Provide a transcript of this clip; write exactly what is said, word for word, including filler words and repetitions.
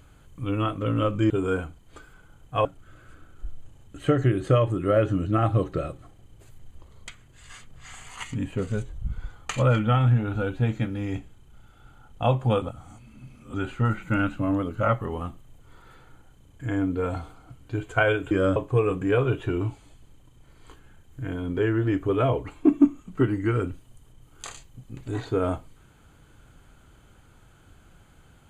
They're not, they're not deep to the uh, circuit itself that drives them is not hooked up. These circuits. What I've done here is I've taken the output of this first transformer, the copper one, and uh, just tied it to the output of the other two, and they really put out pretty good. This uh,